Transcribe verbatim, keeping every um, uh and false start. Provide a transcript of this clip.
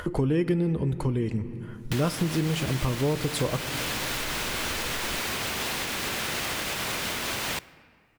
Kolleginnen und Kollegen, lassen Sie mich ein paar Worte zur Ak